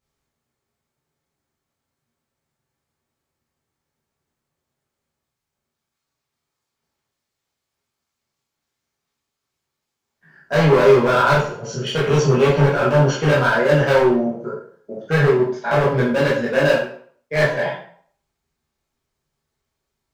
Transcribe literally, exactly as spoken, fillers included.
أيوه، أيوه أنا عارفه، بس مش فاكر اسمه، اللي هي كانت عندها مشكلة مع عيالها وب وبتهرب وبتتحرّك من بلد لبلد، كافح.